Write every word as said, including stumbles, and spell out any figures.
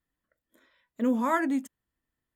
En hoe harder die